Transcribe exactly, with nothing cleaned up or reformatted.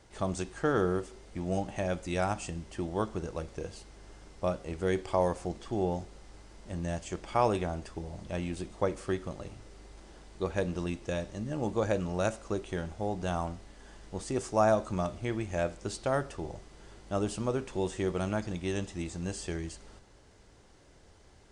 comes a curve, you won't have the option to work with it like this. But a very powerful tool, and that's your polygon tool. I use it quite frequently. Go ahead and delete that, and then we'll go ahead and left click here and hold down. We'll see a flyout come out. Here we have the star tool. Now there's some other tools here, but I'm not going to get into these in this series.